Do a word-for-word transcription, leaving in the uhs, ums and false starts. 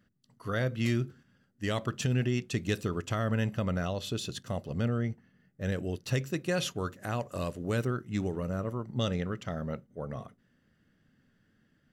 grab you the opportunity to get their retirement income analysis. It's complimentary, and it will take the guesswork out of whether you will run out of money in retirement or not.